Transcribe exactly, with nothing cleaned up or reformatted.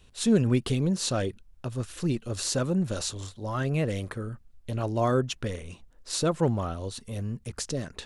Soon we came in sight of a fleet of seven vessels lying at anchor in a large bay, several miles in extent.